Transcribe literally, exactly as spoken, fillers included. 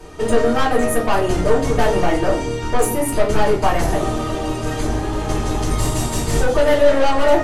जमुना नदीचं पाणी दोन फुटांनी वाढलं, पस्तीस टक्के पाण्याखाली. कोकण रेल्वे रुळावर